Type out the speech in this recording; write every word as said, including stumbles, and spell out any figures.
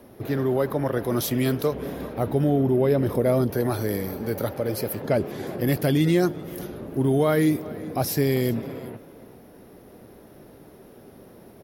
Aquí en Uruguay como reconocimiento a cómo Uruguay ha mejorado en temas de, de transparencia fiscal. En esta línea, Uruguay hace